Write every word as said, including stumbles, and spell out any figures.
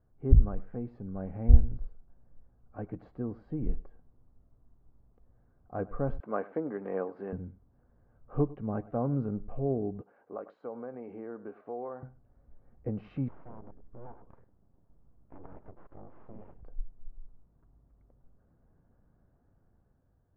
hid my face in my hands, I could still see it. I pressed my fingernails in, hooked my thumbs and pulled like so many here before, and she found it back, and I could still see it.